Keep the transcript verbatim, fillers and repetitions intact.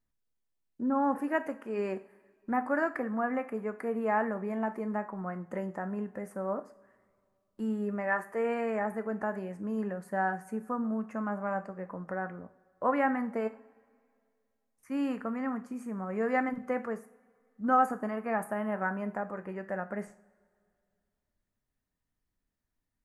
No, fíjate que me acuerdo que el mueble que yo quería lo vi en la tienda como en treinta mil pesos y me gasté, haz de cuenta, diez mil, o sea, sí fue mucho más barato que comprarlo. Obviamente, sí, conviene muchísimo y obviamente pues no vas a tener que gastar en herramienta porque yo te la presto.